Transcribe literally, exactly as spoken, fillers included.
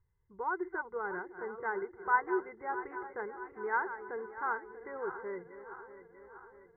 बौद्ध सब द्वारा संचालित पाली विद्यापीठ सन न्यास संस्थान सेहो छै।